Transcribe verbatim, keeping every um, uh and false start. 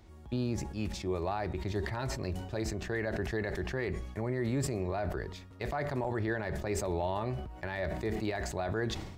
Bees eat you alive because you're constantly placing trade after trade after trade. And when you're using leverage, if I come over here and I place a long and I have fifty X leverage,